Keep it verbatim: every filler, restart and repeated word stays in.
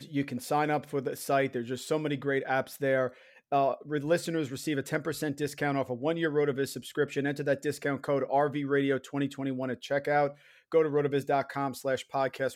You can sign up for the site. There's just so many great apps there. Uh, listeners receive a ten percent discount off a one-year RotoViz subscription. Enter that discount code R V Radio twenty twenty-one at checkout. Go to rotoviz.com slash podcast